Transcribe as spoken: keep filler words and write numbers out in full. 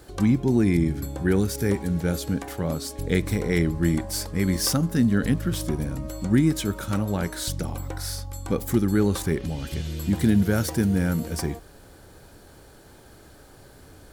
We believe real estate investment trusts, aka REITs, may be something you're interested in. REITs are kind of like stocks, but for the real estate market. You can invest in them as a